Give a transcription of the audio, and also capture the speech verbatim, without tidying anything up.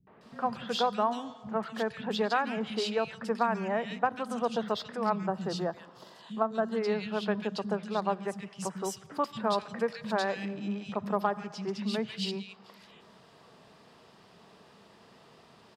Taką przygodą troszkę przedzieranie się i odkrywanie i bardzo dużo też odkryłam dla siebie. Mam nadzieję, że będzie to też dla Was w jakiś sposób twórcze, odkrywcze i, i poprowadzić gdzieś myśli